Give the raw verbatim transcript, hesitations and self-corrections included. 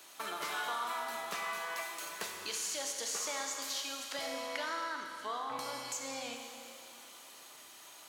Your sister says that you've been gone for a day.